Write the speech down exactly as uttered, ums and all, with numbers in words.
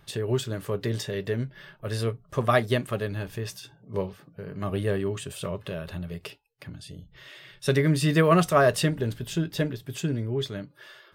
til Jerusalem for at deltage i dem, og det er så på vej hjem fra den her fest, hvor øh, Maria og Josef så opdager, at han er væk, kan man sige. Så det kan man sige, det understreger templets, betyd, templets betydning i Jerusalem.